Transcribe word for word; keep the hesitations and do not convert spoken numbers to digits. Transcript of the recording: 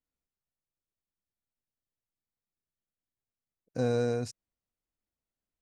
Heu